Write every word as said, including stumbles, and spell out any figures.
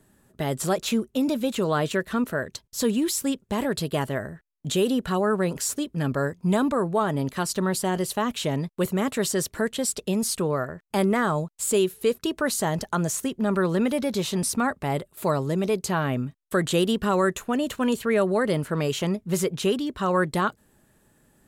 Beds let you individualize your comfort, so you sleep better together. J D Power ranks Sleep Number number one in customer satisfaction with mattresses purchased in-store. And now, save fifty percent on the Sleep Number Limited Edition Smart Bed for a limited time. For J D Power twenty twenty-three award information, visit j d power dot com.